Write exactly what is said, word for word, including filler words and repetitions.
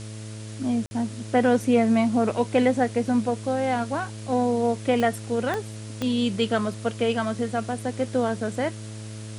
Exacto, pero sí es mejor o que le saques un poco de agua o que la escurras y digamos, porque digamos esa pasta que tú vas a hacer.